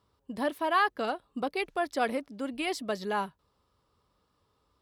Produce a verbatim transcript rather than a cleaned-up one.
धड़फड़ा कऽ बकेट पर चढ़ैत दुर्गेश बजलाह।